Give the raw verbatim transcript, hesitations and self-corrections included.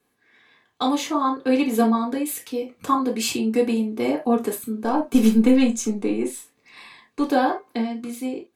Ama şu an öyle bir zamandayız ki tam da bir şeyin göbeğinde, ortasında, dibinde ve içindeyiz. Bu da bizi